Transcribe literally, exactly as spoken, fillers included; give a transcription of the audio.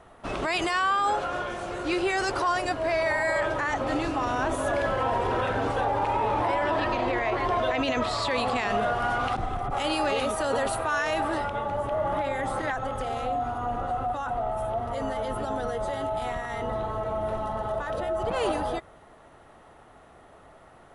Right now, you hear the calling of prayer at the new mosque. I don't know if you can hear it. I mean, I'm sure you can. Anyway, so there's five prayers throughout the day in the Islam religion, and five times a day you hear